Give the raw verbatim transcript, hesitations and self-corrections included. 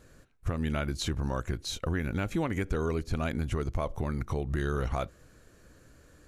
from United Supermarkets Arena. Now, if you want to get there early tonight and enjoy the popcorn and the cold beer, a hot